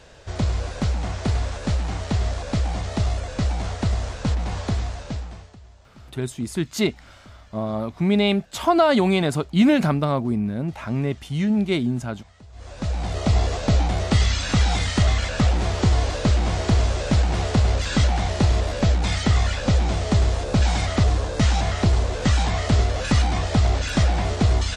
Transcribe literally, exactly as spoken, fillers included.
될 수 있을지 어, 국민의힘 천하용인에서 인을 담당하고 있는 당내 비윤계 인사 중